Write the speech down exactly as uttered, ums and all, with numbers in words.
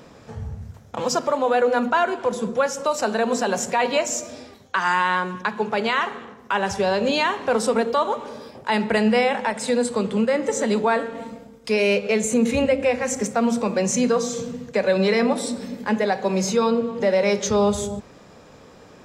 Vamos a promover un amparo y, por supuesto, saldremos a las calles a acompañar a la ciudadanía, pero sobre todo a emprender acciones contundentes, al igual que el sinfín de quejas que estamos convencidos que reuniremos ante la Comisión de Derechos